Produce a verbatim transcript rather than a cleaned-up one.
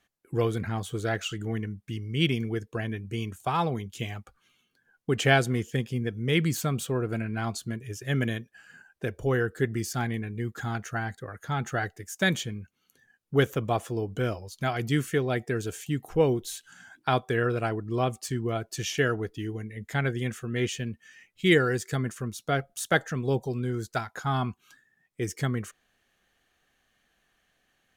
Rosenhaus was actually going to be meeting with Brandon Beane following camp, which has me thinking that maybe some sort of an announcement is imminent that Poyer could be signing a new contract or a contract extension with the Buffalo Bills. Now, I do feel like there's a few quotes out there that I would love to uh, to share with you, and, and kind of the information here is coming from spe- spectrum local news dot com, is coming from